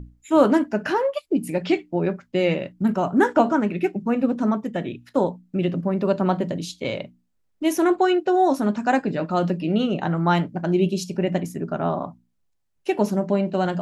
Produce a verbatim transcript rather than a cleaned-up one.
そう、なんか還元率が結構良くて、なんか、なんかわかんないけど、結構ポイントが溜まってたり、ふと見るとポイントが溜まってたりして、で、そのポイントをその宝くじを買うときに、あの前、なんか値引きしてくれたりするから、結構そのポイントはなんか